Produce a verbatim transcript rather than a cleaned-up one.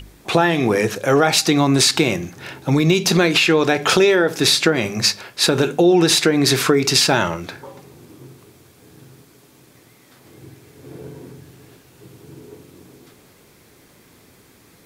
playing with are resting on the skin, and we need to make sure they're clear of the strings so that all the strings are free to sound.